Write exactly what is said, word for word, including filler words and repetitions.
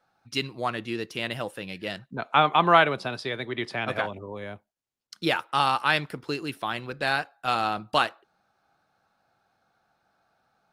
didn't want to do the Tannehill thing again. No, I'm, I'm riding with Tennessee. I think we do Tannehill okay. and Julio. Yeah, uh, I am completely fine with that. Um, but